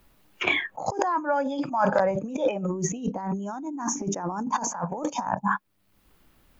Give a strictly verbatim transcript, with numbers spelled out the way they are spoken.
خودم را یک مارگارت مید امروزی در میان نسل جوان تصور کردم.